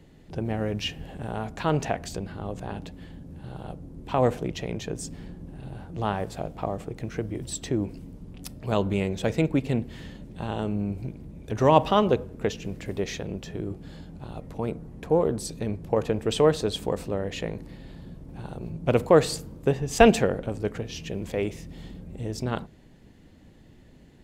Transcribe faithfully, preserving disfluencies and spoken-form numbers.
the marriage uh, context and how that uh, powerfully changes uh, lives, how it powerfully contributes to well-being. So I think we can um, draw upon the Christian tradition to uh, point towards important resources for flourishing. Um, but of course, the center of the Christian faith is not